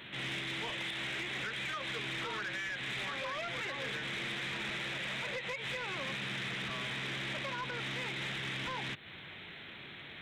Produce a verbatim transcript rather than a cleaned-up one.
Well, there's still some four and a half, four and a half. What did they do? Look at all those things.